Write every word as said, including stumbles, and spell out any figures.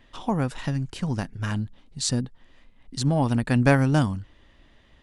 horror of having killed that man, he said, is more than I can bear alone.